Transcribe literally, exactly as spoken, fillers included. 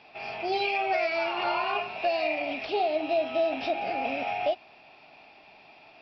You my husband.